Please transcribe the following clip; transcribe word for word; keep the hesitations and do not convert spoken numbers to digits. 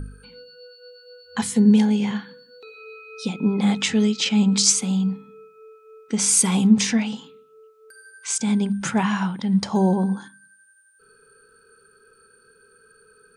A familiar, yet naturally changed scene. The same tree, standing proud and tall.